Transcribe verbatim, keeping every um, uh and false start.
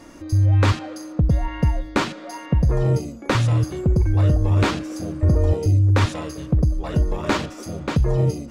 Cold, silent, light, light, full, cold, silent, light, light, full, cold,